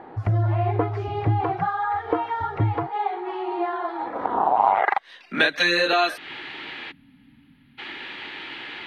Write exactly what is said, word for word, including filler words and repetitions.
मैं तेरा